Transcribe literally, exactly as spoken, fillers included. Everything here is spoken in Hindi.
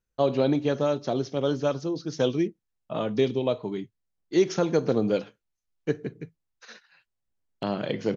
ज्वाइनिंग किया था चालीस पैंतालीस हजार से, उसकी सैलरी डेढ़ दो लाख हो गई एक साल के अंदर अंदर। हाँ एक साल